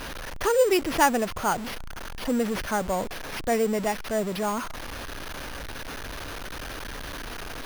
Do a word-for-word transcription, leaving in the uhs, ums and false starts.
Come and beat the seven of clubs, said Missus Carbolt, spreading the deck for the draw.